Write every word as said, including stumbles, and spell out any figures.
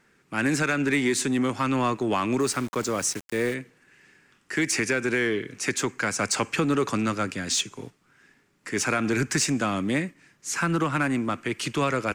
많은 사람들이 예수님을 환호하고 왕으로 삼고자 왔을 때 그 제자들을 재촉하사 저편으로 건너가게 하시고 그 사람들을 흩으신 다음에 산으로 하나님 앞에 기도하러 갔다